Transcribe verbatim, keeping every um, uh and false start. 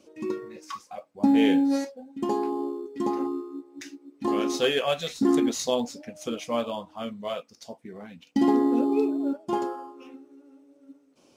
This is up one. Yes. Right, so I just think of songs that can finish right on home, right at the top of your range.